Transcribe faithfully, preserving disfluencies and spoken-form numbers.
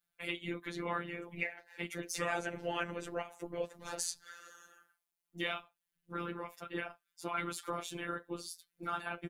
I hate you because you are you. Yeah, hatred. two thousand one was rough for both of us. Yeah, really rough time. Yeah, so I was crushed and Eric was not happy